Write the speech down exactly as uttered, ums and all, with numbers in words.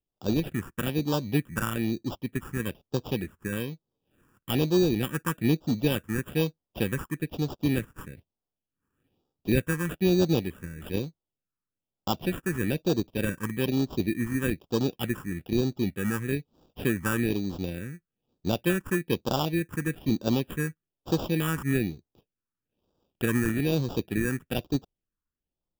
A jeśli zpravidla byt brání uskutečňovat to, co by chtěl, anebo jej naopak nutí dělat něco, co ve skutečnosti nechce. Je to vlastně jednoduché, že? A přestože metody, které odborníci využívají k tomu, aby svým klientům pomohli, jsou velmi různé, natékají to právě především emoce, co se má změnit. Kromě jiného se klient prakticky